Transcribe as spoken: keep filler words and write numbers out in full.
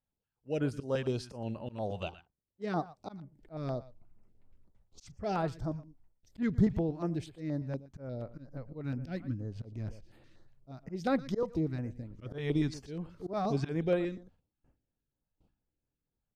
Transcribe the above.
What is the latest on, on all of that? Yeah, I'm uh, surprised how few people understand that uh, what an indictment is, I guess. Uh, he's not guilty of anything. Are they idiots too? Well, is anybody in?